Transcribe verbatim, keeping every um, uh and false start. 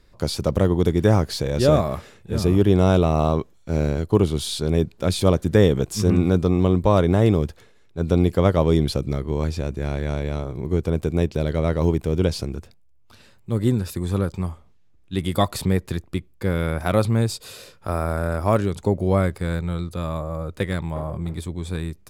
kas seda praegu kuidagi tehakse ja, ja see, ja see Jüri Naela äh, kursus neid asju alati teeb, et see, mm-hmm. need on, ma olen paari näinud, need on ikka väga võimsad nagu asjad ja, ja, ja ma kujutan ette, et näitlejale ka väga huvitavad ülesanded. No kindlasti, kui sa oled noh, ligi kaks meetrit pikk äh, härrasmees, äh, harjunud kogu aeg äh, tegema mingisuguseid